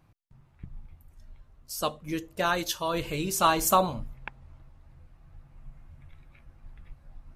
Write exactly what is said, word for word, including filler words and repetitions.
十月芥菜起晒身